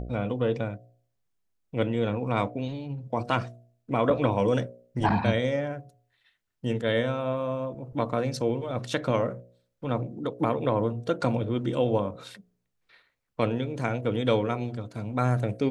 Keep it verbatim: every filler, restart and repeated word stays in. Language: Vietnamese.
là lúc đấy là gần như là lúc nào cũng quá tải, báo động đỏ luôn đấy. Nhìn À, cái nhìn cái ờ, báo cáo doanh số lúc nào checker ấy, lúc nào cũng động, báo động đỏ luôn, tất cả mọi thứ bị over. Còn những tháng kiểu như đầu năm, kiểu tháng ba tháng tư